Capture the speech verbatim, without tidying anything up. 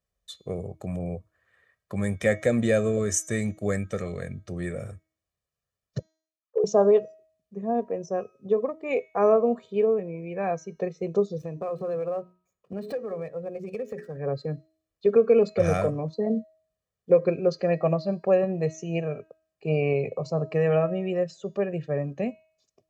o como como en qué ha cambiado este encuentro en tu vida. Pues, a ver, déjame pensar. Yo creo que ha dado un giro de mi vida así trescientos sesenta, o sea, de verdad, no estoy brome o sea, ni siquiera es exageración. Yo creo que los que me Ajá. conocen, lo que los que me conocen pueden decir que, o sea, que de verdad mi vida es súper diferente.